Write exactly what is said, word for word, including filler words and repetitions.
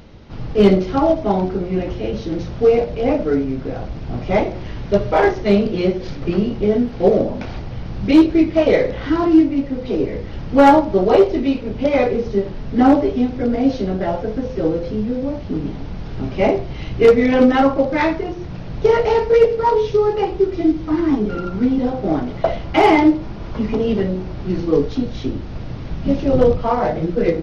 in telephone communications wherever you go, okay? The first thing is be informed. Be prepared. How do you be prepared? Well, the way to be prepared is to know the information about the facility you're working in, okay? If you're in a medical practice, get every brochure that you can find and read up on it. And you can even use a little cheat sheet. Get your little card and put it